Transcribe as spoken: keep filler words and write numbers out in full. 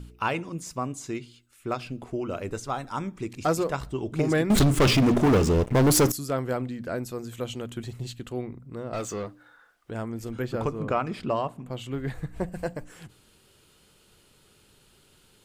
einundzwanzig Flaschen Cola, ey, das war ein Anblick. Ich, also, ich dachte, okay, Moment. Es gibt fünf verschiedene Cola-Sorten. Man muss dazu sagen, wir haben die einundzwanzig Flaschen natürlich nicht getrunken, ne? Also, wir haben in so einem Becher. Wir konnten so gar nicht schlafen. Ein paar Schlücke.